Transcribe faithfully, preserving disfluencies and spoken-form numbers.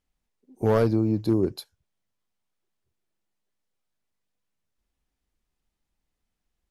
Why do you do it?